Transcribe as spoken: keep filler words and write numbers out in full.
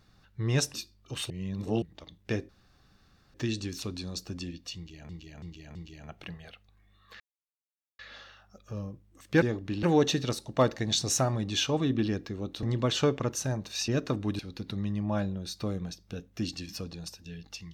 Мест условий инвол там пять тысяч девятьсот девяносто девять тенге, например. В первую очередь раскупают, конечно, самые дешевые билеты. Вот небольшой процент всех это будет вот эту минимальную стоимость пять тысяч девятьсот девяносто девять тенге.